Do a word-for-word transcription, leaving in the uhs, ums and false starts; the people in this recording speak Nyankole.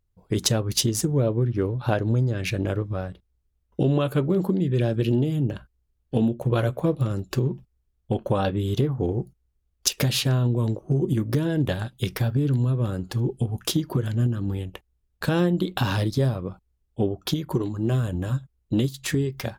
ekya bukiizi bwa buryo harimu enyanja na rubaare. Omu mwaka gw'enkumi ibiri abiri n'ena omu kubara kw'abantu okwabiireho kikashangwa ngu Uganda ekaba erimu abantu obukiikurana na mwenda kandi ahari aba obukiikuru munaana n'ekicweka